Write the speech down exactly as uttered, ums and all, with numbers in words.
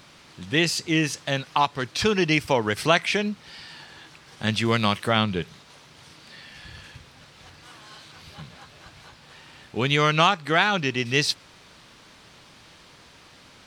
This is an opportunity for reflection, and you are not grounded. When you are not grounded in this